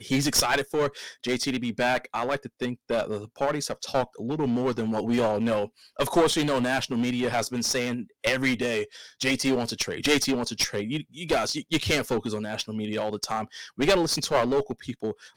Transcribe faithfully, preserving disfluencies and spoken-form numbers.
he's excited for J T to be back. I like to think that the parties have talked a little more than what we all know. Of course, we know national media has been saying every day, J T wants to trade. J T wants to trade. You, you guys, you, you can't focus on national media all the time. We got to listen to our local people,